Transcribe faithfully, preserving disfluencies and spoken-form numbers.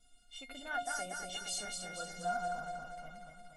She could not say that she certainly was not.